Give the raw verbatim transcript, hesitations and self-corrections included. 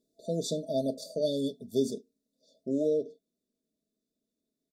person on a client visit, or